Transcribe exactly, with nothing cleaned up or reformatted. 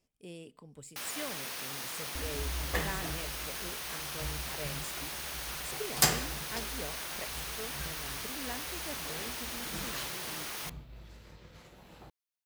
e composizione con Sergei Karamev e Antonio Kerensky, Scriabin avviò presto una brillante carriera internazionale.